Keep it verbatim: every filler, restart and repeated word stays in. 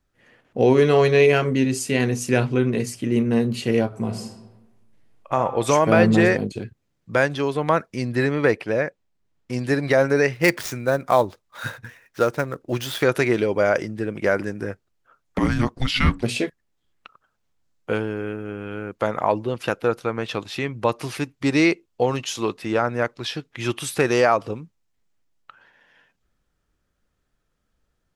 O oyunu oynayan birisi yani silahların eskiliğinden şey yapmaz. Aa, o zaman Şüphelenmez bence bence. bence o zaman indirimi bekle. İndirim geldiğinde de hepsinden al. Zaten ucuz fiyata geliyor bayağı indirim geldiğinde. Ben yaklaşık Yaklaşık Ee, ben aldığım fiyatları hatırlamaya çalışayım. Battlefield biri on üç zloty, yani yaklaşık yüz otuz T L'ye aldım.